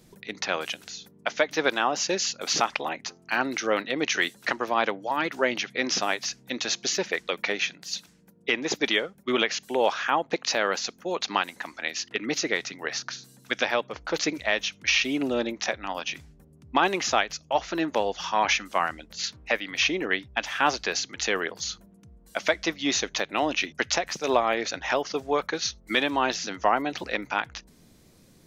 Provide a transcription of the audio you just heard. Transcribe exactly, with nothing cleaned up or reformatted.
intelligence. Effective analysis of satellite and drone imagery can provide a wide range of insights into specific locations. In this video, we will explore how Picterra supports mining companies in mitigating risks with the help of cutting-edge machine learning technology. Mining sites often involve harsh environments, heavy machinery, and hazardous materials. Effective use of technology protects the lives and health of workers, minimizes environmental impact,